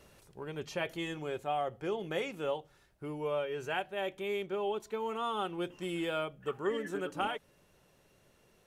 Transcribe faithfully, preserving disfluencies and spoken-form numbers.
We're going to check in with our Bill Mayville, who uh, is at that game. Bill, what's going on with the uh, the Bruins and the Tigers?